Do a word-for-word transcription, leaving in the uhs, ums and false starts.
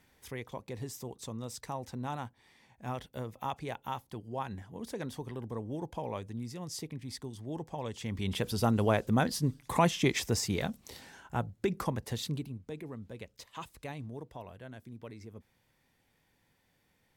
Three o'clock, get his thoughts on this. Carl Tanana out of Apia after one. We're also going to talk a little bit of water polo. The New Zealand Secondary Schools Water Polo Championships is underway at the moment. It's in Christchurch this year. A big competition, getting bigger and bigger. Tough game, water polo. I don't know if anybody's ever